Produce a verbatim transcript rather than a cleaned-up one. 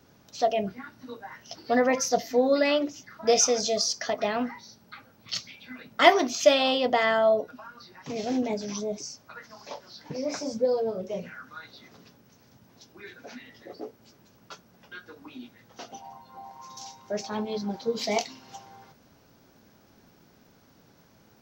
Second, whenever it's the full length, this is just cut down. I would say about, here, let me measure this. This is really, really big. First time using my tool set.